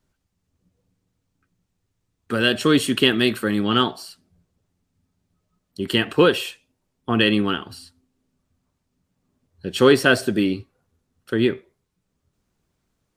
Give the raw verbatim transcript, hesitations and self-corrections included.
But that choice you can't make for anyone else. You can't push onto anyone else. The choice has to be for you.